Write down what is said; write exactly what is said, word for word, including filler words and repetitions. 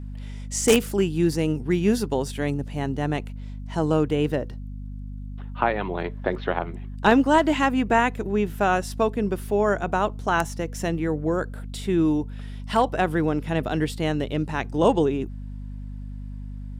safely using reusables during the pandemic. Hello, David. Hi, Emily. Thanks for having me. I'm glad to have you back. We've uh, spoken before about plastics and your work to help everyone kind of understand the impact globally.